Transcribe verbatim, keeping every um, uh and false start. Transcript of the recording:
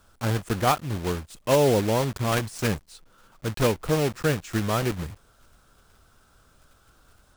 I had forgotten the words, oh, a long time since, until Colonel Trench reminded me.